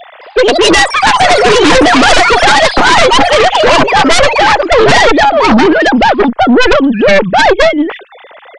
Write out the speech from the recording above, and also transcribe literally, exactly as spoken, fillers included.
Biden!